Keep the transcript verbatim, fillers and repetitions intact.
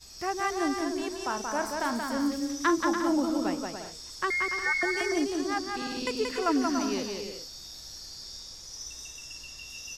नोंथाङा नोंथांनि पार्कार स्टान्टजों आंखौ गोमोहोबाय। आं नोंथाङा बेबायदि खालामनो हायो।